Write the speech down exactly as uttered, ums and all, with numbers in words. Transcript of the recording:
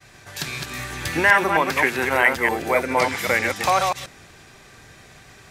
Now the monitor is at an angle where the microphone is partially